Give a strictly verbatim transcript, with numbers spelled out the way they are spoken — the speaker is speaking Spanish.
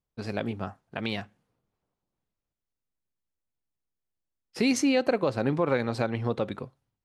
Entonces la misma, la mía. Sí, sí, otra cosa, no importa que no sea el mismo tópico.